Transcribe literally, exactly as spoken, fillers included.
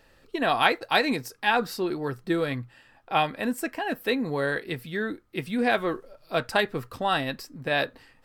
you know, I I think it's absolutely worth doing. Um, and it's the kind of thing where if you're if you have a, a type of client that